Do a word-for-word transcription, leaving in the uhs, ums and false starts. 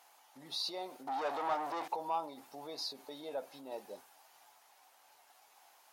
Lucien lui a demandé comment il pouvait se payer la Pinède.